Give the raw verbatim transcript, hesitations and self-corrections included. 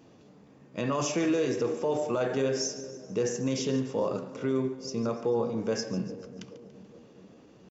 And Australia is the fourth largest destination for accrued Singapore investment.